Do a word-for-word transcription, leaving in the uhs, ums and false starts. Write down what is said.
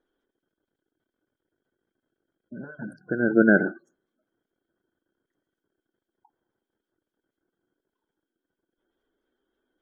Benar-benar.